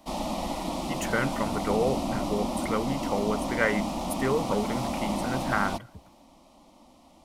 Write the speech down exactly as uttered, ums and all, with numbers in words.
He turned from the door and walked slowly towards the gate, still holding the keys in his hand.